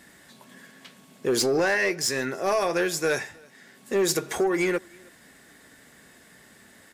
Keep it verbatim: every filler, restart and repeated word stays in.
There's legs, and oh, there's the there's the poor unicorn.